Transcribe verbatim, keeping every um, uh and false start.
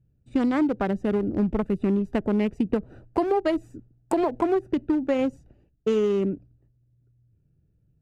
funcionando para ser un, un profesionista con éxito. ¿Cómo ves, cómo, cómo es que tú ves eh,